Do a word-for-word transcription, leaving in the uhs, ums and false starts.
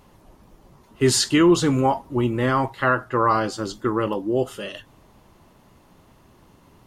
His skills in what we now characterize as guerrilla warfare.